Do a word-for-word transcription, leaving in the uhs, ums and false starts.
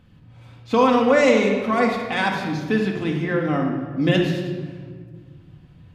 So in a way, Christ's absence physically here in our midst